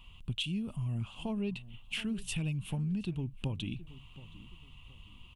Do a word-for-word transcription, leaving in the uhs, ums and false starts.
But you are a horrid, truth-telling, formidable body.